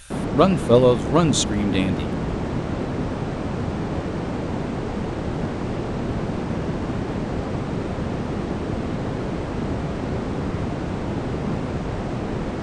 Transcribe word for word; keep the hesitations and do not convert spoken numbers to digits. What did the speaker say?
Run, fellows, run, screamed Andy.